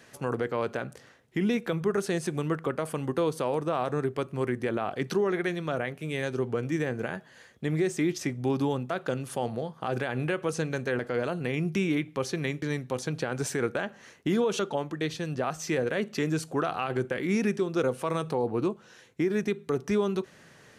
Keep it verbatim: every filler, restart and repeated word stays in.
ನೋಡಬೇಕಾಗುತ್ತೆ. ಇಲ್ಲಿ ಕಂಪ್ಯೂಟರ್ ಸೈನ್ಸಿಗೆ ಬಂದ್ಬಿಟ್ಟು cut off ಅಂದ್ಬಿಟ್ಟು ಸಾವಿರದ ಆರುನೂರ ಇಪ್ಪತ್ತ್ಮೂರು ಇದೆಯಲ್ಲ, ಇದ್ರ ಒಳಗಡೆ ನಿಮ್ಮ ರ್ಯಾಂಕಿಂಗ್ ಏನಾದರೂ ಬಂದಿದೆ ಅಂದರೆ ನಿಮಗೆ ಸೀಟ್ ಸಿಗ್ಬೋದು ಅಂತ ಕನ್ಫರ್ಮು. ಆದರೆ ಹಂಡ್ರೆಡ್ ಪರ್ಸೆಂಟ್ ಅಂತ ಹೇಳೋಕ್ಕಾಗಲ್ಲ, ninety eight percent ninety nine percent chances ಇರುತ್ತೆ. ಈ ವರ್ಷ ಕಾಂಪಿಟೇಷನ್ ಜಾಸ್ತಿ ಆದರೆ ಚೇಂಜಸ್ ಕೂಡ ಆಗುತ್ತೆ. ಈ ರೀತಿ ಒಂದು ರೆಫರ್ನ ತೊಗೋಬೋದು. ಈ ರೀತಿ ಪ್ರತಿಯೊಂದು